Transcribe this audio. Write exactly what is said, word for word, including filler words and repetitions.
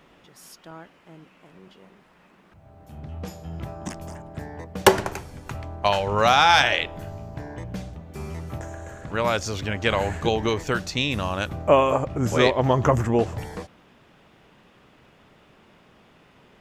Just start an engine. All right. Realized I was gonna get all Golgo thirteen on it. Uh, so I'm uncomfortable.